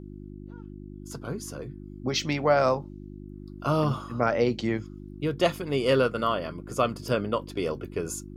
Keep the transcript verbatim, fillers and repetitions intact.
I suppose so. Wish me well. Oh, in my ague. You're definitely iller than I am, because I'm determined not to be ill, because